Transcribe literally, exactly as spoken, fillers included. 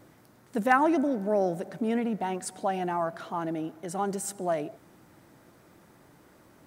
The valuable role that community banks play in our economy is on display